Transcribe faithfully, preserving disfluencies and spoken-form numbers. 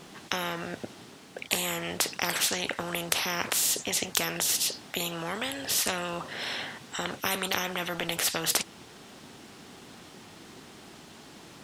um, and actually owning cats is against being Mormon. So, um, I mean, I've never been exposed to